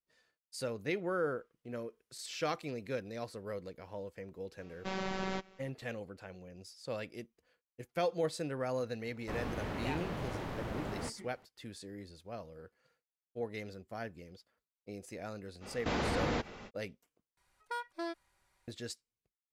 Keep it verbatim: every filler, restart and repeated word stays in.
So they were, you know, shockingly good, and they also rode like a Hall of Fame goaltender and ten overtime wins. So like it, it felt more Cinderella than maybe it ended up being. Yeah. I believe they swept two series as well, or four games and five games against the Islanders and Sabres. So like it's just